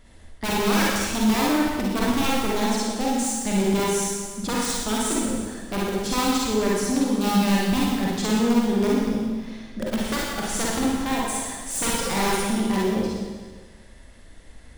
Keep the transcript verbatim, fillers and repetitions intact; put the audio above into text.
And what he never could come back the last offense, and it is just possible that the change towards me may have been a genuine relenting, the effect of certain thoughts such as he alleged.